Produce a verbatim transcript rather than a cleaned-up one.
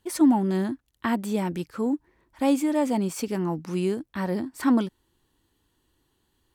समावनो आदिया बिखौ राइजो राजानि सिगाङाव बुयो आरो सामोल